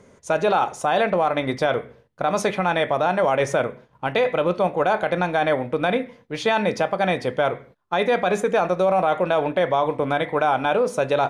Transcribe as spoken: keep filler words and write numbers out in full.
Sajjala silent warning ఇచ్చారు. క్రమశిక్షణ అనే పదాన్ని వాడేశారు. అంటే ప్రభుత్వం కూడా కఠినంగానే ఉంటుందని విషయాన్ని చెప్పకనే చెప్పారు. అయితే పరిస్థితి అంత దూరం రాకుండా ఉంటే బాగుంటుందని కూడా అన్నారు సజ్జల.